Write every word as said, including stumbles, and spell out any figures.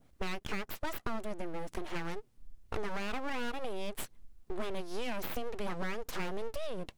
Wilcox was older than Ruth and Helen, and the latter were out of age when a year seemed to be a long time indeed.